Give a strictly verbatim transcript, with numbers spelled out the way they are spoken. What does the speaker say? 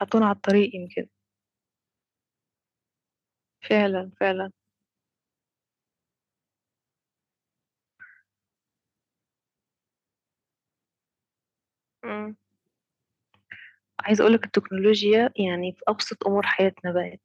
حطونا على الطريق يمكن. فعلًا، فعلًا. إمم. عايزة أقول لك التكنولوجيا يعني في أبسط أمور حياتنا بقت.